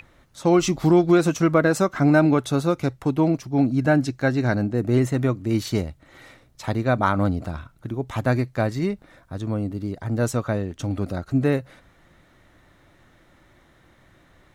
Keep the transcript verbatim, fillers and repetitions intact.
서울시 구로구에서 출발해서 강남 거쳐서 개포동 주공 이 단지까지 가는데 매일 새벽 네 시에 자리가 만 원이다. 그리고 바닥에까지 아주머니들이 앉아서 갈 정도다. 근데